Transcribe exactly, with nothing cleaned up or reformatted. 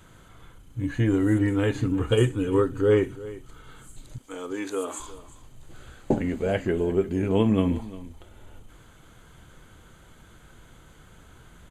You see they're really nice and bright, and they work great. Now these, uh, let me get back here a little bit, these aluminum